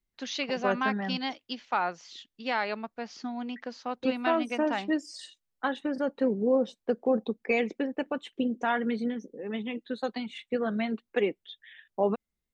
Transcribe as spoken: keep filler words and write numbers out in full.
Tu chegas à máquina completamente. e fazes. E ah, é uma peça única, só tu E e mais fazes ninguém às tem. vezes, às vezes ao teu gosto, da cor que tu queres, depois até podes pintar, imagina, imagina que tu só tens filamento preto.